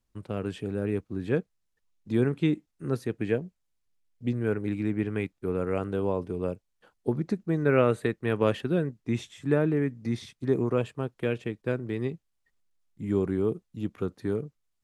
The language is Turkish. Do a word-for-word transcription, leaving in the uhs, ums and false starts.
tarzı şeyler yapılacak. Diyorum ki nasıl yapacağım? Bilmiyorum, ilgili birime git diyorlar, randevu al diyorlar. O bir tık beni de rahatsız etmeye başladı. Hani dişçilerle ve diş ile uğraşmak gerçekten beni yoruyor, yıpratıyor.